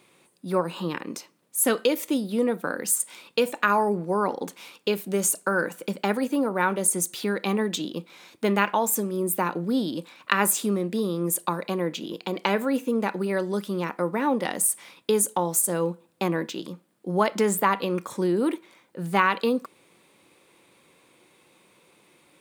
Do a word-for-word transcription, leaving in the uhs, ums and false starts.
your hand. So if the universe, if our world, if this earth, if everything around us is pure energy, then that also means that we, as human beings, are energy. And everything that we are looking at around us is also energy. What does that include? That includes